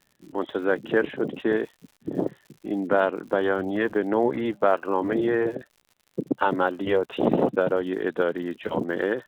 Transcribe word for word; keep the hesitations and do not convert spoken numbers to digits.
متذکر شد که این بر بیانیه به نوعی برنامه عملیاتی است برای اداره جامعه